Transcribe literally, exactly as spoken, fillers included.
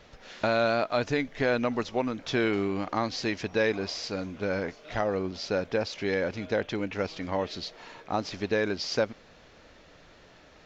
Uh, I think uh, numbers one and two, Ansi Fidelis and uh, Carol's uh, Destrier, I think they're two interesting horses. Ansi Fidelis, seven.